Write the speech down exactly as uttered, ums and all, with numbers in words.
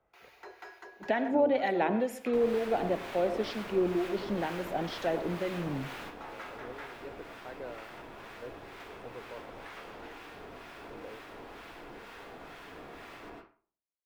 Dann wurde er Landesgeologe an der Preußischen Geologischen Landesanstalt in Berlin.